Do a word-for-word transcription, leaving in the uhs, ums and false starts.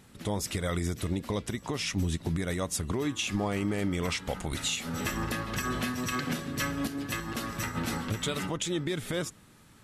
tonski realizator Nikola Trikoš, muziku bira Joca Grujić, moje ime je Miloš Popović. Večeras počinje Beer Fest